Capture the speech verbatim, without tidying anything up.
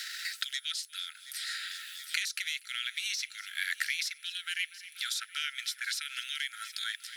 tuli vastaan. Keskiviikkona oli viisikon kriisipalaveri, jossa pääministeri Sanna Marin antoi